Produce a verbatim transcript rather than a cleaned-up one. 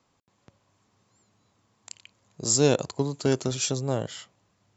the откуда ты это еще знаешь